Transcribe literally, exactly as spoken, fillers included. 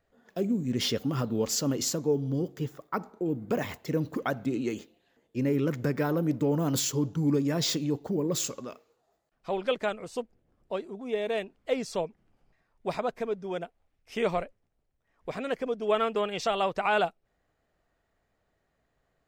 ayuu yiri Sheekh Mahad Warsame isagoo mowqif cad oo barax tiran ku cadeeyay inay la dagaalami doonaan soo duulayaasha iyo kuwa la socda. hawlgalkan cusub oo ugu yeereen AYSOM waxba kama duwana kii hore waxna kama duwanaan doona insha Allah ta'ala